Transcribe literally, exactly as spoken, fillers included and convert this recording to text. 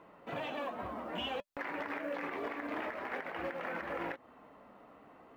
Prego, via.